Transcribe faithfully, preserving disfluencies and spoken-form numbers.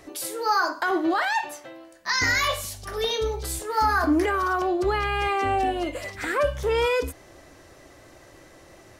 truck. A what? An ice cream truck. No way. Hi, kids.